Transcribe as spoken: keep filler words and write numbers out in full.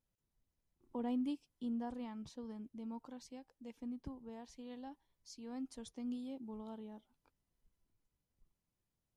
Oraindik indarrean zeuden demokraziak defenditu behar zirela zioen txostengile bulgariarrak.